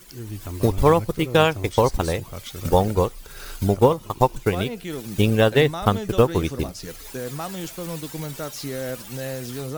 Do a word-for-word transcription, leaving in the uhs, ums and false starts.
ওঠৰ শতিকাৰ শেষৰ ফালে বংগত মোগল শাসক শ্ৰেণীক ইংৰাজে স্থানচ্যুত কৰিছিল।